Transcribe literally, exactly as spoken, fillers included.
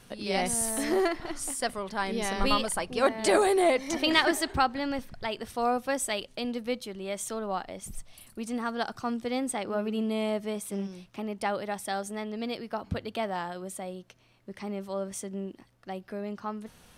Yes. yes. Several times. Yeah. And my we, mum was like, you're yeah. doing it. I think that was the problem with like the four of us, like individually as solo artists. We didn't have a lot of confidence. Like we were really nervous and mm. kind of doubted ourselves. And then the minute we got put together, it was like we kind of all of a sudden like grew in confidence.